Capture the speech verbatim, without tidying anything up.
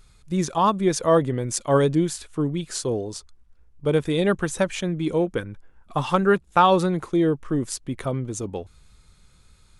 These obvious arguments are adduced for weak souls, but if the inner perception be open, a hundred thousand clear proofs become visible.